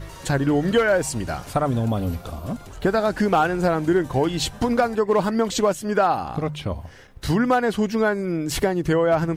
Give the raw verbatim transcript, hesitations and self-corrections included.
자리를 옮겨야 했습니다. 사람이 너무 많이 오니까. 게다가 그 많은 사람들은 거의 십 분 간격으로 한 명씩 왔습니다. 그렇죠. 둘만의 소중한 시간이 되어야 하는